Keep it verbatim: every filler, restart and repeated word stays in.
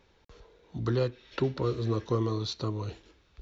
блядь тупо знакомилась с тобой